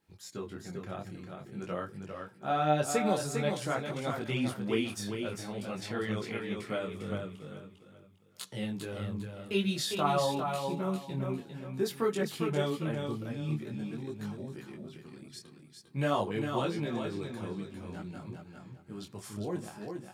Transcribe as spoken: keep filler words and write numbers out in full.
Still drinking Still coffee, drinking coffee in the dark. In the dark. Uh, Signals uh, is the next track coming off the Day's Wait out of Hamilton, Ontario, Ontario, Trev, uh, and, um, and uh, eighties style. style came out, you know, in this project came out, I believe, in the middle of COVID. It was released. No, it no, wasn't it in the middle of COVID. No, no, no, no. It was before that.